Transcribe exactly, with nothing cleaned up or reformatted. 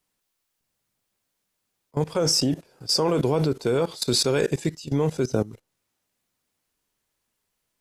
En principe, sans le droit d'auteur, ce serait effectivement faisable.